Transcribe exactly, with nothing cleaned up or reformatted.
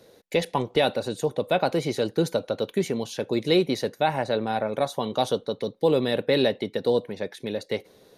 Keskpank teatas, et suhtub väga tõsiselt tõstatatud küsimusse, kuid leidis, et vähesel määral rasva on kasutatud polümeerpelletite tootmiseks, millest tehti